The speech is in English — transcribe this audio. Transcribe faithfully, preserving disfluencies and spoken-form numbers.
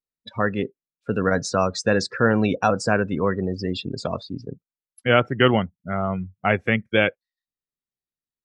target for the Red Sox that is currently outside of the organization this offseason? Yeah, that's a good one. Um, I think that